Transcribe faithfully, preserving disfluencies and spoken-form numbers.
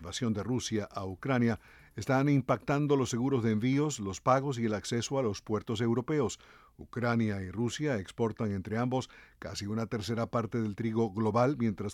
invasión de Rusia a Ucrania están impactando los seguros de envíos, los pagos y el acceso a los puertos europeos. Ucrania y Rusia exportan entre ambos casi una tercera parte del trigo global, mientras